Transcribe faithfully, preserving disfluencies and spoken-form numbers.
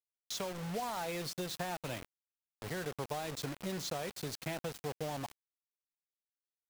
So why is this happening? Here to provide some insights is campus reform